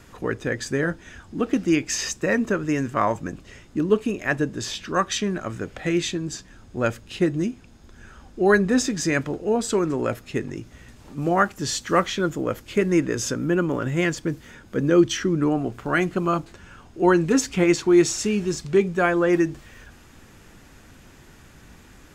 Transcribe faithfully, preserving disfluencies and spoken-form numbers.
cortex there. Look at the extent of the involvement. You're looking at the destruction of the patient's left kidney, or in this example, also in the left kidney. Marked destruction of the left kidney. There's some minimal enhancement, but no true normal parenchyma. Or in this case, where you see this big dilated